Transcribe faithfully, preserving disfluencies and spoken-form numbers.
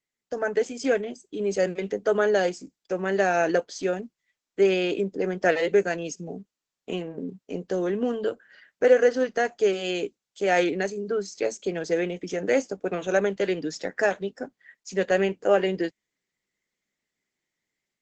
toman decisiones, inicialmente toman la, toman la, la opción de implementar el veganismo en, en todo el mundo, pero resulta que, que hay unas industrias que no se benefician de esto, pues no solamente la industria cárnica, sino también toda la industria